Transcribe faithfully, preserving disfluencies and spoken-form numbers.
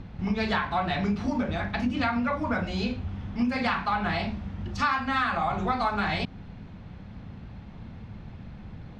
มึงจะอยากตอนไหนมึงพูดแบบนี้อาทิตย์ที่แล้วมึงก็พูดแบบนี้มึงจะอยากตอนไหนชาติหน้าหรอหรือว่าตอนไหน